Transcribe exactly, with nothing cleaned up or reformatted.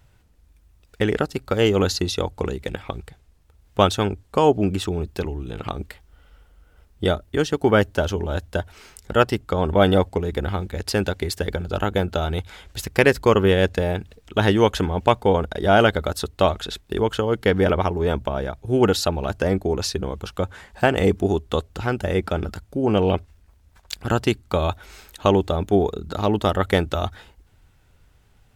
Eli ratikka ei ole siis joukkoliikennehanke, vaan se on kaupunkisuunnittelullinen hanke. Ja jos joku väittää sulla, että ratikka on vain joukkoliikennehanke, että sen takia sitä ei kannata rakentaa, niin pistä kädet korvien eteen, lähde juoksemaan pakoon ja äläkä katso taakse. Juokse oikein vielä vähän lujempaa ja huuda samalla, että en kuule sinua, koska hän ei puhu totta. Häntä ei kannata kuunnella. Ratikkaa halutaan, puh- halutaan rakentaa